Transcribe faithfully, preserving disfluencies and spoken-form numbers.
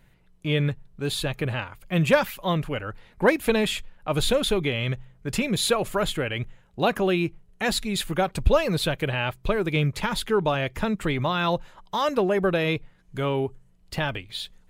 in the second half. And Jeff on Twitter, great finish of a so-so game. The team is so frustrating. Luckily, Eskies forgot to play in the second half. Player of the game, Tasker by a country mile. On to Labor Day. Go Tabbies.